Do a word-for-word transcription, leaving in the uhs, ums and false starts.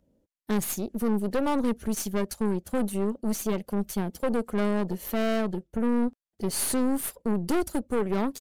Ainsi, vous ne vous demanderez plus si votre eau est trop dure ou si elle contient trop de chlore, de fer, de plomb, de soufre ou d'autres polluants